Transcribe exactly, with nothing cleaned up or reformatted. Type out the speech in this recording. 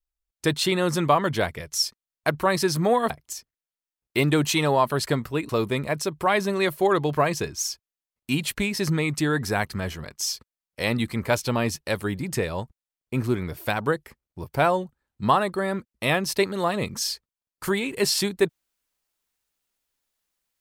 to chinos and bomber jackets at prices more affect. Indochino offers complete clothing at surprisingly affordable prices. Each piece is made to your exact measurements, and you can customize every detail, including the fabric, lapel, monogram, and statement linings. Create a suit that